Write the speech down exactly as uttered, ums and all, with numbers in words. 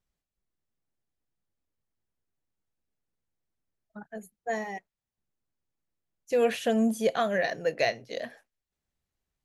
哇塞，就生机盎然的感觉。